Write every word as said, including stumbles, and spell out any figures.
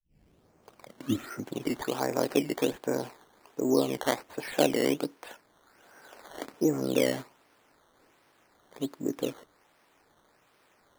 easy to highlight it because the, the worm casts a shadow, but even there, a little bit of